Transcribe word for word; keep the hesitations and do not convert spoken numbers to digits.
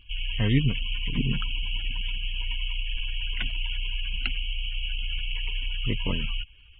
А видно? Видно. Прикольно.